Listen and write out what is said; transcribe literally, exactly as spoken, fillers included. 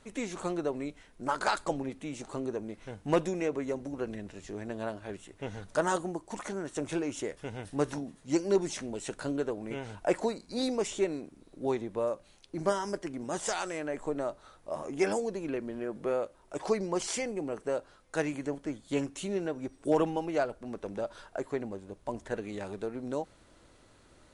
iti su khanggadamni naga community su khanggadamni madune ba yambu ranendra su hena ngarang haibse kana gum khutkhana changchalaise madu yengnabu singma se khanggadamni ai koi i machine oiriba ima amatagi masane na koina yelhongdagi lemine ba ai machine gi marakta kari gi damta yengthine na gi poram ma yalakpa matamda ai koina madu pangthar gi yagadori no